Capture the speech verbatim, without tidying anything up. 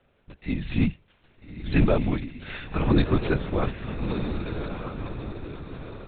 Ici, c'est pas moi. Alors on écoute cette fois.